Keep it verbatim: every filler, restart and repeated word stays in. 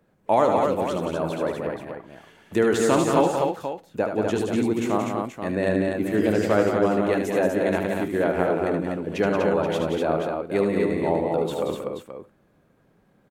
are looking for someone else right now. There is some cult that will just be with Trump, and then if you're going to try to run against that, you're going to have to figure out how to win a general election without alienating all of those folks.